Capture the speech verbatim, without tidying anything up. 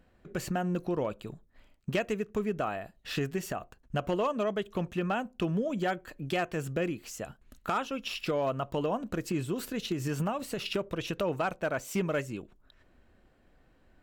письменнику років. Гете відповідає – шістдесят. Наполеон робить комплімент тому, як Гете зберігся. Кажуть, що Наполеон при цій зустрічі зізнався, що прочитав Вертера сім разів.